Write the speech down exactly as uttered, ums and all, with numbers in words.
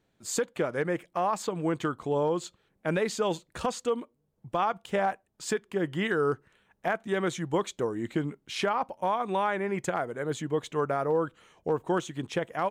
Sitka, they make awesome winter clothes, and they sell custom Bobcat Sitka gear at the M S U Bookstore. You can shop online anytime at M S U bookstore dot org, or of course you can check out